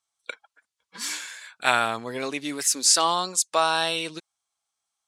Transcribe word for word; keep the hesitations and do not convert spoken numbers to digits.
um, we're going to leave you with some songs by Luke